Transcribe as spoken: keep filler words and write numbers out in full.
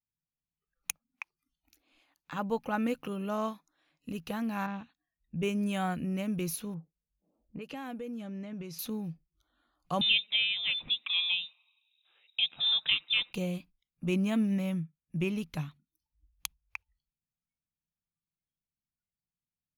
Aboklo ameklo lo likianga benyam nnem besu. Likianga benyam nnem besu ke benyam nnem belika.